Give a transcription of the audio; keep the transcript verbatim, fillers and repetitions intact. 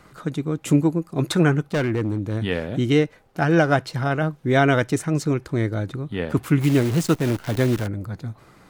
커지고 중국은 엄청난 흑자를 냈는데 예. 이게 달러가치 하락, 위안화가치 상승을 통해 가지고 예. 그 불균형이 해소되는 과정이라는 거죠.